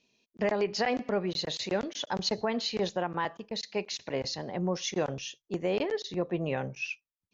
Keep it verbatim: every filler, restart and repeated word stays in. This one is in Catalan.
Realitzà improvisacions amb seqüències dramàtiques que expressen emocions, idees i opinions.